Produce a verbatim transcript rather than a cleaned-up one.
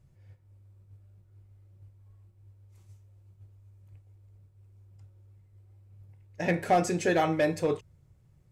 And concentrate on mental